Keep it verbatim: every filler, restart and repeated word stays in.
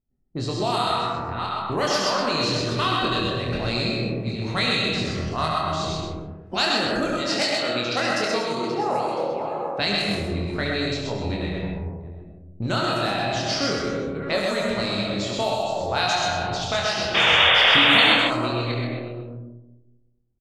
is a lie. The Russian army is incompetent, they claim. Ukraine is a democracy. Vladimir Putin is Hitler, and he's trying to take over the world. Thankfully, the Ukrainians are winning. None of that is true. Every claim is false, the last one especially.